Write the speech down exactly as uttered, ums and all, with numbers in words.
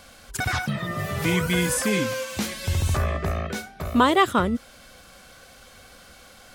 بی بی سی. Mayra Khan